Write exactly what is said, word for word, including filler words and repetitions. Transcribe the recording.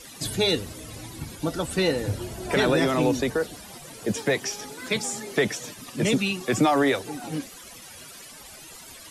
It's fair. मतलब fair. Can fair I let you in a little secret? It's fixed. Fixed? Fixed. It's, Maybe. It's not real.